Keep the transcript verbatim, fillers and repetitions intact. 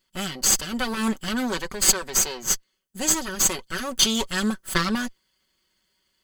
and standalone analytical services. Visit us at L G M Pharma.